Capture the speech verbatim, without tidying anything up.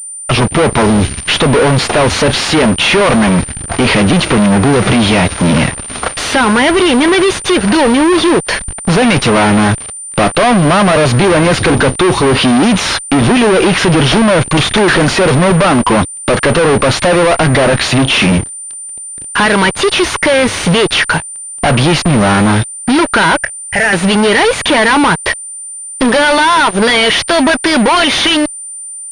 по полу, чтобы он стал совсем черным, и ходить по нему было приятнее. «Самое время навести в доме уют», — заметила она. Потом мама разбила несколько тухлых яиц и вылила их содержимое в пустую консервную банку, под которую поставила огарок свечи. «Ароматическая свечка», — объяснила она. «Ну как, разве не райский аромат?» «Главное, чтобы ты больше не...»